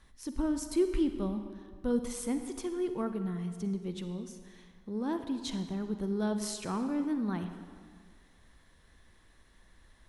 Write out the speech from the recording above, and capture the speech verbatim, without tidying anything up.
Suppose two people, both sensitively organized individuals, loved each other with a love stronger than life.